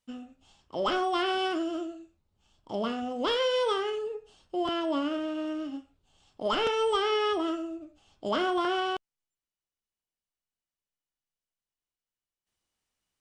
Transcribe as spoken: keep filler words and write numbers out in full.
la la, la la la, la la, la la, la la.